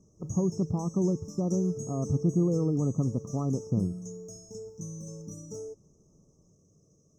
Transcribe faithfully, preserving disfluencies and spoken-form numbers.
a post-apocalypse setting, uh, particularly when it comes to climate change.